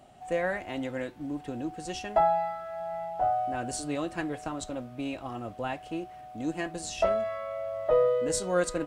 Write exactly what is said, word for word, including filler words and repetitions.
there, and you're going to move to a new position. Now this is the only time your thumb is going to be on a black key. New hand position. And this is where it's going to